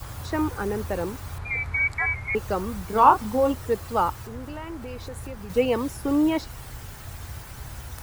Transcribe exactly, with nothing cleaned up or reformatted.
वर्षम् अनन्तरम् एकं ड्राप् गोल् कृत्वा इङ्ग्लेण्ड् देशस्य विजयं सुनिश्चितम्।